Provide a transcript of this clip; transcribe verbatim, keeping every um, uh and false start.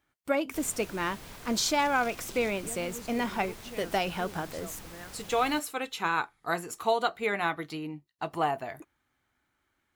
break the stigma and share our experiences in the hope that they help others. So join us for a chat, or as it's called up here in Aberdeen, a blether.